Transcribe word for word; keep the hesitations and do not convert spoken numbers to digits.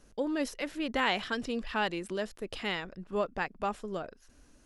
Almost every day hunting parties left the camp and brought back buffaloes.